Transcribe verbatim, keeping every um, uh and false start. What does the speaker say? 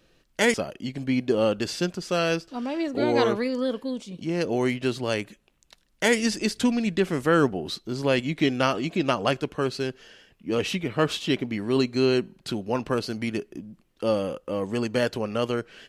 You can be uh, desensitized. Or maybe his girl or, got a really little coochie. Yeah, or you just like, it's, it's too many different variables. It's like you can not you can not like the person. You know, she can her shit can be really good to one person, be the, uh, uh really bad to another.